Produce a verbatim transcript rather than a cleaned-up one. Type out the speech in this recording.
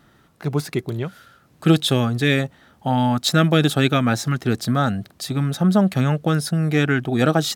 그렇게 볼 수 있겠군요. 그렇죠. 이제 어, 지난번에도 저희가 말씀을 드렸지만 지금 삼성 경영권 승계를 두고 여러 가지